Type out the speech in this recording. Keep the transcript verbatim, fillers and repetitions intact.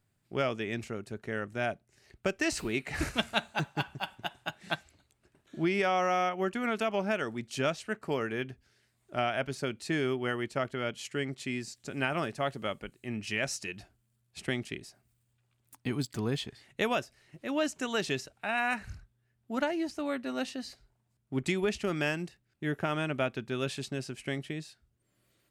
Well, the intro took care of that. But this week, we are uh, we're doing a doubleheader. We just recorded uh, episode two, where we talked about string cheese. Not only talked about, but ingested string cheese. It was delicious. It was. It was delicious. Uh, would I use the word delicious? Would do you wish to amend your comment about the deliciousness of string cheese?